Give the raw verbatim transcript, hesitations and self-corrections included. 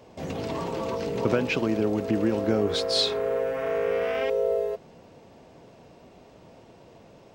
Eventually there would be real ghosts.